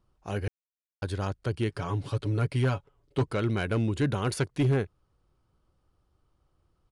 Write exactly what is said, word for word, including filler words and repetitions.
اگر آج رات تک یہ کام ختم نہ کیا تو کل میڈم مجھے ڈانٹ سکتی ہیں۔